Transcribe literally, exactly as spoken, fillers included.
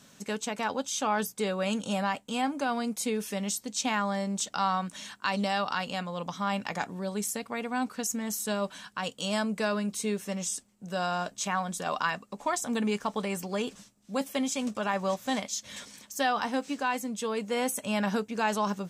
Go check out what Char's doing, and I am going to finish the challenge. Um, I know I am a little behind. I got really sick right around Christmas, so I am going to finish the challenge, though. I, of course, I'm going to be a couple days late with finishing, but I will finish. So I hope you guys enjoyed this, and I hope you guys all have a